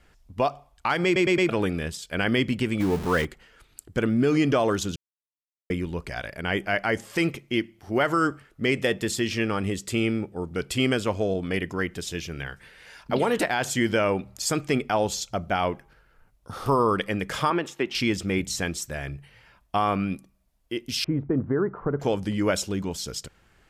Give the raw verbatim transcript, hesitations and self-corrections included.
But I may be battling this, and I may be giving you a break, but a million dollars is the way you look at it. And I, I, I think it, whoever made that decision on his team, or the team as a whole, made a great decision there. I yeah. wanted to ask you, though, something else about Hurd and the comments that she has made since then. Um, it, she's been very critical of the U S legal system.